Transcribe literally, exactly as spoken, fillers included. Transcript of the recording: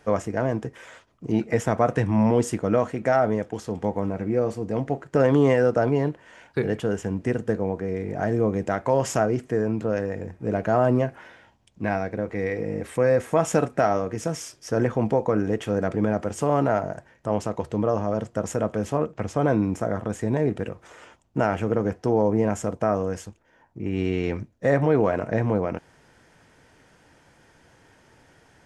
básicamente. Y esa parte es muy psicológica, a mí me puso un poco nervioso, te da un poquito de miedo también, el Sí. hecho de sentirte como que algo que te acosa, viste, dentro de, de la cabaña. Nada, creo que fue, fue acertado. Quizás se aleja un poco el hecho de la primera persona. Estamos acostumbrados a ver tercera perso- persona en sagas Resident Evil, pero nada, yo creo que estuvo bien acertado eso. Y es muy bueno, es muy bueno.